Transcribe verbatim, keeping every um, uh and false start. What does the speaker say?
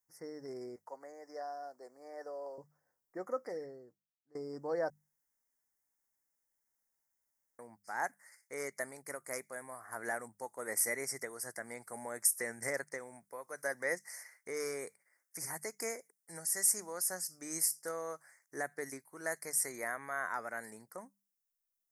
de comedia, de miedo. Yo creo que le voy a un par. Eh, también creo que ahí podemos hablar un poco de series, si te gusta también como extenderte un poco tal vez. Eh, fíjate que no sé si vos has visto la película que se llama Abraham Lincoln.